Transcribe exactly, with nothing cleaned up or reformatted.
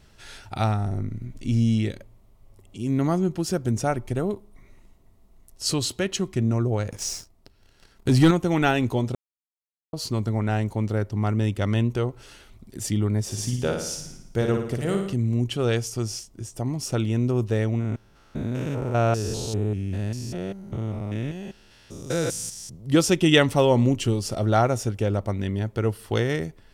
Um, y, y nomás me puse a pensar, creo, sospecho que no lo es. Pues yo no tengo nada en contra de ellos, no tengo nada en contra de tomar medicamento si lo necesitas, pero creo que mucho de esto es, estamos saliendo de una... Yo sé que ya enfadó a muchos hablar acerca de la pandemia, pero fue